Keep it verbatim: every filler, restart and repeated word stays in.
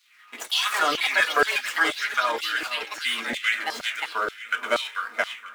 Something that first three developers being the first developer